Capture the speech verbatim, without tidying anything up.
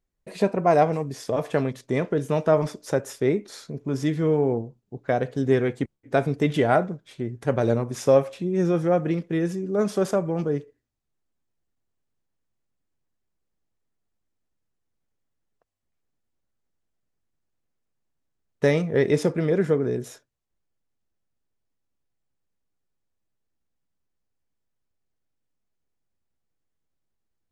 que já trabalhava na Ubisoft há muito tempo, eles não estavam satisfeitos. Inclusive, o, o cara que liderou a equipe estava entediado de trabalhar na Ubisoft e resolveu abrir a empresa e lançou essa bomba aí. Tem, e- esse é o primeiro jogo deles.